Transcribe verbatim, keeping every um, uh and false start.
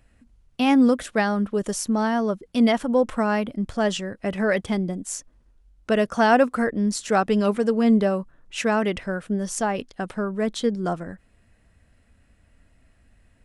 Anne looked round with a smile of ineffable pride and pleasure at her attendants, but a cloud of curtains dropping over the window shrouded her from the sight of her wretched lover.